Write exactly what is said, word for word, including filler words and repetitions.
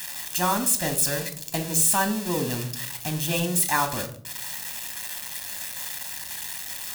John Spencer and his son William, and James Albert.